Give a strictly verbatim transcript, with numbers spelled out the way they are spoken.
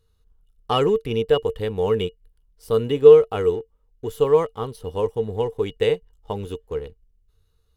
আৰু তিনিটা পথে মৰ্নিক চণ্ডীগড় আৰু ওচৰৰ আন চহৰসমূহৰ সৈতে সংযোগ কৰে।